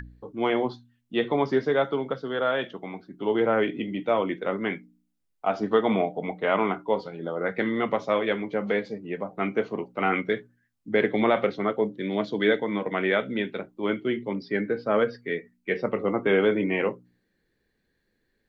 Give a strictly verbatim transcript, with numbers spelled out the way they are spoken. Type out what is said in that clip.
nuevos, y es como si ese gasto nunca se hubiera hecho, como si tú lo hubieras invitado literalmente. Así fue como, como quedaron las cosas, y la verdad es que a mí me ha pasado ya muchas veces y es bastante frustrante ver cómo la persona continúa su vida con normalidad mientras tú en tu inconsciente sabes que, que esa persona te debe dinero